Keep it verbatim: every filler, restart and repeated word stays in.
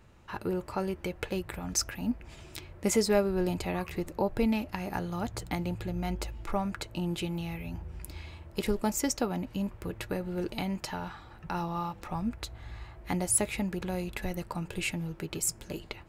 we'll call it the playground screen. This is where we will interact with OpenAI a lot and implement prompt engineering. It will consist of an input where we will enter our prompt and a section below it where the completion will be displayed.